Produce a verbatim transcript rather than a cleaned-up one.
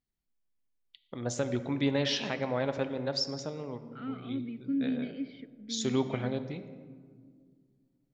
مثلا بيكون بيناقش حاجة معينة في علم النفس مثلا اه اه بيكون بيناقش بي والسلوك والحاجات دي.